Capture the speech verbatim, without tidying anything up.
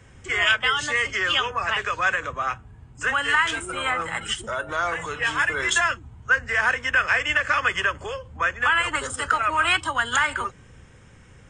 Ke ya ga shege zo mu haɗu gaba da gaba. Wallahi sai ya ji a jiki. Allah ko ji har gidan zan je har gidan ai ni na kama gidan ko ba ni na. Wallahi da ka kore ta wallahi ka